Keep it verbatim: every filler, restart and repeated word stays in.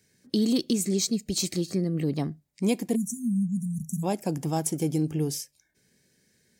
или излишне впечатлительным людям. Некоторые темы мы будем трактовать как двадцать один плюс.